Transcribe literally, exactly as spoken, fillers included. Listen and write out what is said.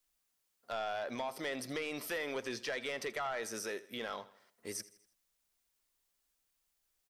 Uh, Mothman's main thing with his gigantic eyes is that, you know, his